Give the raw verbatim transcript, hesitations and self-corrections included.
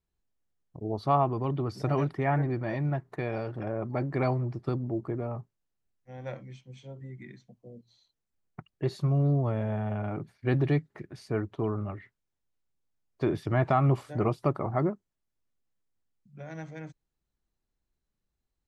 هو صعب برضو، بس انا لا قلت يعني بما انك باك جراوند طب وكده. لا لا، مش مش راضي يجي اسمه خالص. اسمه آه، فريدريك سيرتورنر. ت- سمعت عنه في لا دراستك او حاجة؟ لا، انا في انا